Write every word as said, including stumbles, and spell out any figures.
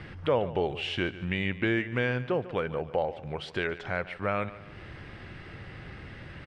Don't bullshit me, big man. Don't play no Baltimore stereotypes around.